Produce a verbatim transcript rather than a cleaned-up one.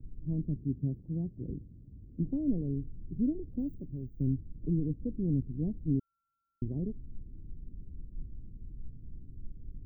contact details correctly. And finally, if you don't trust the person or your recipient is rushing you, write it